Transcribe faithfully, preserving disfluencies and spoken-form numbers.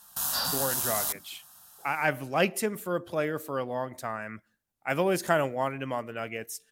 Goran Dragic. I, I've liked him for a player for a long time. I've always kind of wanted him on the Nuggets.